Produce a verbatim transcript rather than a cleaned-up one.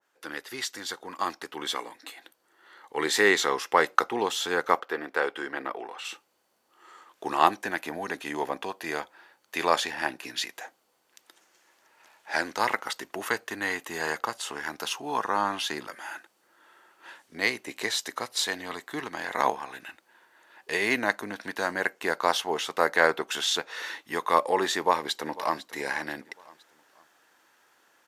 twistinsä, kun Antti tuli salonkiin. Oli seisauspaikka tulossa ja kapteenin täytyi mennä ulos. Kun Antti näki muidenkin juovan totia, tilasi hänkin sitä. Hän tarkasti bufettineitiä ja katsoi häntä suoraan silmään. Neiti kesti katseen ja oli kylmä ja rauhallinen. Ei näkynyt mitään merkkiä kasvoissa tai käytöksessä, joka olisi vahvistanut Anttia hänen